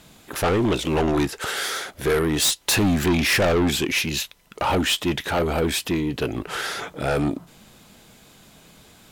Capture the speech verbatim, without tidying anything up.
fame, as along with various T V shows that she's hosted, co-hosted, and um,